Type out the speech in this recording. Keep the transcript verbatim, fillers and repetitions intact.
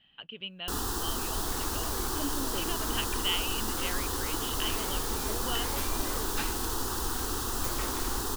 giving them while you're on the go. Pick up a pack today in the dairy fridge at your local Woolworths.